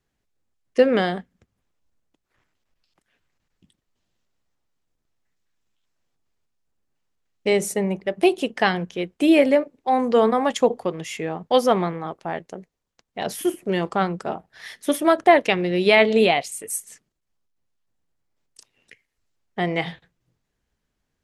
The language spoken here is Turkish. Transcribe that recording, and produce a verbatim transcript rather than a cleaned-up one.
Değil mi? Kesinlikle. Peki kanki, diyelim onda on ama çok konuşuyor. O zaman ne yapardın? Ya susmuyor kanka. Susmak derken böyle yerli yersiz. Hani